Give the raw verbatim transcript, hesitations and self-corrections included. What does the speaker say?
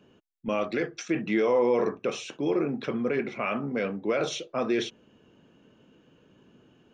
Mae glip fideo o'r dysgwr yn cymryd rhan mewn gwers addysg.